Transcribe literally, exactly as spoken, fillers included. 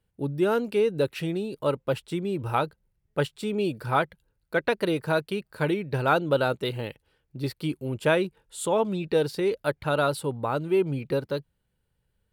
उद्यान के दक्षिणी और पश्चिमी भाग पश्चिमी घाट कटक रेखा की खड़ी ढलान बनाते हैं, जिसकी ऊंचाई सौ मीटर से अठारह सौ बानवे मीटर तक।